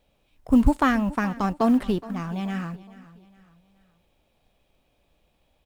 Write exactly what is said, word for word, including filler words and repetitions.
คุณผู้ฟังฟังตอนต้นคลิปแล้วเนี่ยนะคะ